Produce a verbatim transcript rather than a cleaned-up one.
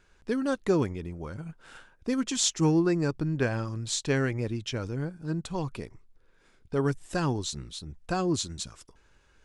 They were not going anywhere. They were just strolling up and down, staring at each other and talking. There were thousands and thousands of them.